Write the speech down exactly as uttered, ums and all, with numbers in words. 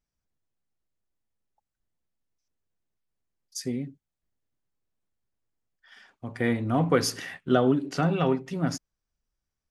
Sí, ok, no, pues la, ul- ¿sabes? La última